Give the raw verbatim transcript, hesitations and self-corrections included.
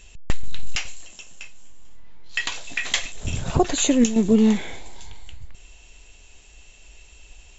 фото чернобыля.